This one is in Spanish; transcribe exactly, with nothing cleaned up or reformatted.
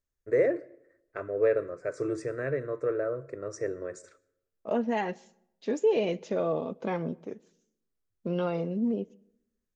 a movernos, a solucionar en otro lado que no sea el nuestro. O sea, s- yo sí he hecho trámites, no en mis.